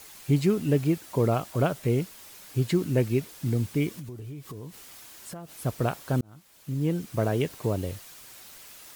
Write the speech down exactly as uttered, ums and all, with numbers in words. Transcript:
ᱦᱤᱡᱩᱜ ᱞᱟᱹᱜᱤᱫ ᱠᱚᱲᱟ ᱚᱲᱟᱜ ᱛᱮ ᱦᱤᱡᱩᱜ ᱞᱟᱹᱜᱤᱫ ᱞᱩᱝᱛᱤ ᱵᱩᱲᱦᱤ ᱠᱚ ᱥᱟᱹᱛ ᱥᱟᱯᱲᱟᱜ ᱠᱟᱱᱟ ᱧᱮᱞ ᱵᱟᱲᱟᱭᱮᱫ ᱠᱚᱣᱟᱞᱮ ᱾